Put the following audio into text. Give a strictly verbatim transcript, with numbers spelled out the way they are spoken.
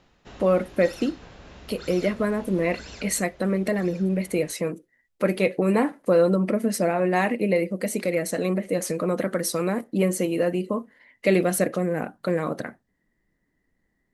por perfil que ellas van a tener exactamente la misma investigación. Porque una fue donde un profesor a hablar y le dijo que si quería hacer la investigación con otra persona y enseguida dijo que lo iba a hacer con la, con la otra.